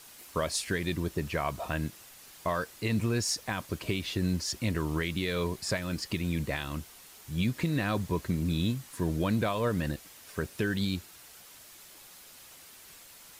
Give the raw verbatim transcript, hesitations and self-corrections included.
Frustrated with the job hunt? Are endless applications and a radio silence getting you down? You can now book me for one dollar a minute for thirty